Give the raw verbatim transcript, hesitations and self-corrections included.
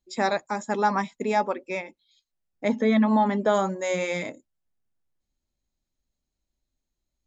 a hacer la maestría porque estoy en un momento donde